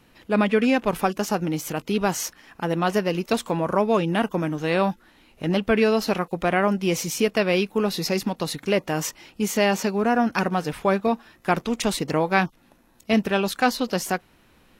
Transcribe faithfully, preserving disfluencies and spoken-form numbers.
la mayoría por faltas administrativas, además de delitos como robo y narcomenudeo. En el periodo se recuperaron diecisiete vehículos y seis motocicletas y se aseguraron armas de fuego, cartuchos y droga. Entre los casos destacan